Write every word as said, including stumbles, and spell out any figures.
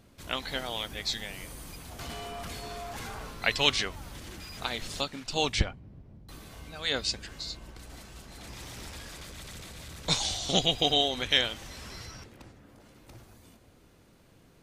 I don't care how long it takes, you're getting it. I told you. I fucking told you. Now we have sentries. Oh man.